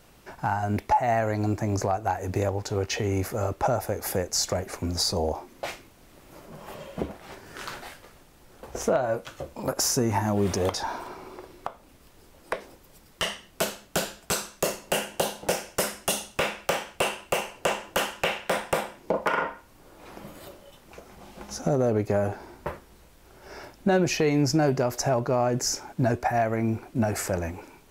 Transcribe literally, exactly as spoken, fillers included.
and pairing and things like that, you'll be able to achieve a perfect fit straight from the saw. So let's see how we did. So there we go. No machines, no dovetail guides, no pairing, no filling.